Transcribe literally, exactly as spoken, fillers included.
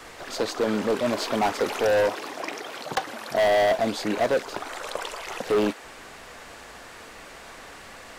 system in a schematic for uh, M C Edit. The